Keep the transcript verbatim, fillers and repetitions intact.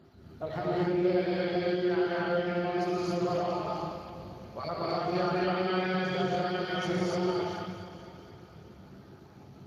الحمد لله الذي على ما صلى وعلى